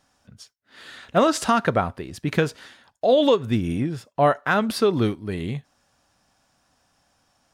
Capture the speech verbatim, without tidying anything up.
Now let's talk about these, because all of these are absolutely